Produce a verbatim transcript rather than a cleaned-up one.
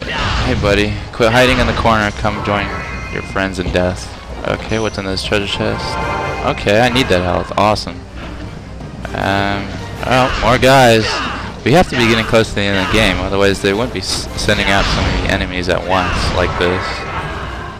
Hey buddy, quit hiding in the corner, come join your friends in death. Okay, what's in this treasure chest? Okay, I need that health, awesome. Um, oh, more guys. We have to be getting close to the end of the game, otherwise they wouldn't be s sending out so many enemies at once like this.